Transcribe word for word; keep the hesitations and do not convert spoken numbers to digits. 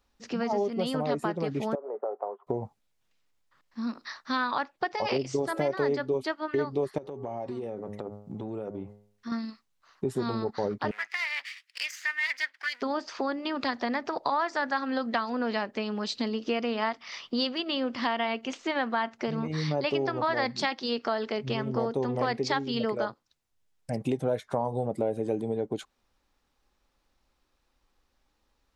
इसकी हाँ, वजह वो से तो मैं नहीं सुना, उठा इसलिए तो पाते मैं फोन। डिस्टर्ब नहीं करता उसको। हाँ हाँ, और पता और है एक इस दोस्त समय है तो ना, एक जब दोस्त जब हम एक लोग। दोस्त है तो बाहर ही हाँ है, मतलब दूर है अभी, हाँ इसलिए तुमको हाँ। कॉल और किया। पता है इस समय जब कोई दोस्त फोन नहीं उठाता ना, तो और ज्यादा हम लोग डाउन हो जाते हैं इमोशनली, कि अरे यार ये भी नहीं उठा रहा है, किससे मैं बात करूं। नहीं मैं तो लेकिन तुम बहुत मतलब, अच्छा किए कॉल करके नहीं मैं हमको, तो तुमको अच्छा मेंटली फील होगा। मतलब, मेंटली थोड़ा स्ट्रांग हूँ, मतलब ऐसे जल्दी मुझे कुछ